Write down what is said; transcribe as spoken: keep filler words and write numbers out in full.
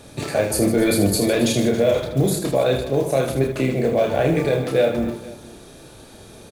zum Bösen, zum Menschen gehört, muss Gewalt notfalls mit Gegengewalt eingedämmt werden.